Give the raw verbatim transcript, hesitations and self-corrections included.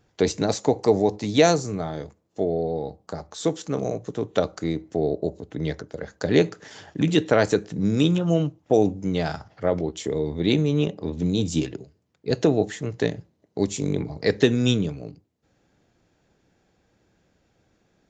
То есть, насколько вот я знаю, по как собственному опыту, так и по опыту некоторых коллег, люди тратят минимум полдня рабочего времени в неделю. Это, в общем-то, очень немало. Это минимум.